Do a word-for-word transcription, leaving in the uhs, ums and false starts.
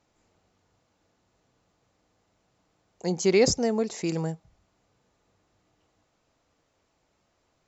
интересные мультфильмы